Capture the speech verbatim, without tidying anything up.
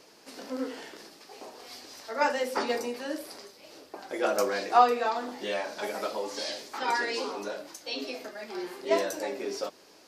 I got this. Do you guys need this? I got it already. Oh, you got one? Yeah, I got the whole set. Sorry. Thank you for bringing it. Yeah, yeah, thank you so much.